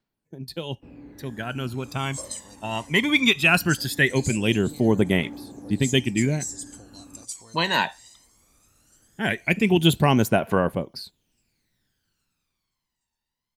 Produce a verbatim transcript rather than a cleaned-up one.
until until God knows what time. Uh, maybe we can get Jaspers to stay open later for the games. Do you think they could do that? Why not? All right, I think we'll just promise that for our folks.